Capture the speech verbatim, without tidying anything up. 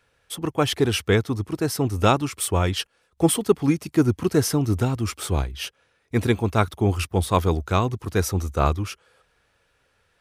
sobre quaisquer aspecto de proteção de dados pessoais, consulta política de proteção de dados pessoais. Entre em contacto com o responsável local de proteção de dados